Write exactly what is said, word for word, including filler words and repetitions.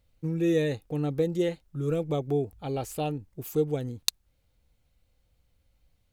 Nule kona bendia lorang gbagbo alasan ufue buanyi.